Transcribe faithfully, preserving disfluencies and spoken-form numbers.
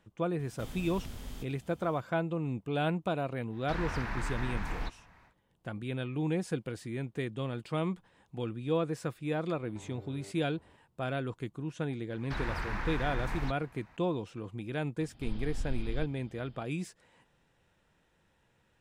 actuales desafíos, él está trabajando en un plan para reanudar los enjuiciamientos. También el lunes, el presidente Donald Trump volvió a desafiar la revisión judicial para los que cruzan ilegalmente la frontera, al afirmar que todos los migrantes que ingresan ilegalmente al país